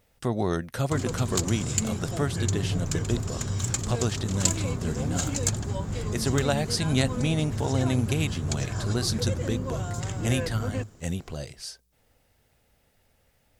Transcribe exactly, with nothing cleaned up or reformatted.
for word cover-to-cover reading of the first edition of the Big Book, published in nineteen thirty-nine. It's a relaxing yet meaningful and engaging way to listen to the Big Book anytime, any place.